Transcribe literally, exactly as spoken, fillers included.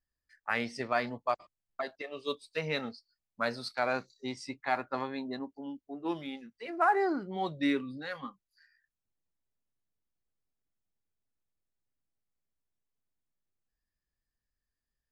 Aí você vai no papel, vai ter nos outros terrenos. Mas os cara, esse cara tava vendendo como um condomínio. Tem vários modelos, né, mano?